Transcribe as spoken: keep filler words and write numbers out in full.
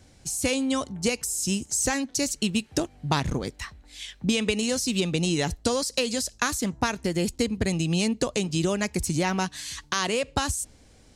Diseño, Yexi Sánchez y Víctor Barrueta. Bienvenidos y bienvenidas. Todos ellos hacen parte de este emprendimiento en Girona que se llama Arepas